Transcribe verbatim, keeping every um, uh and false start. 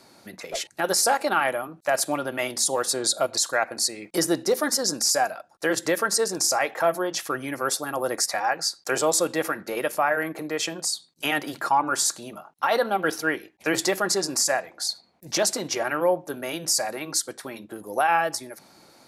documentation. Now, the second item that's one of the main sources of discrepancy is the differences in setup. There's differences in site coverage for Universal Analytics tags. There's also different data firing conditions and e-commerce schema. Item number three, there's differences in settings. Just in general, the main settings between Google Ads, Universal